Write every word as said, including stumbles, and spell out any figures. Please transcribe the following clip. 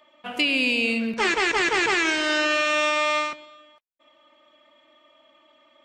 think